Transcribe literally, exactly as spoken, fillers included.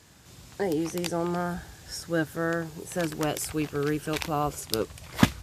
I use these on my Swiffer. It says wet sweeper refill cloths, but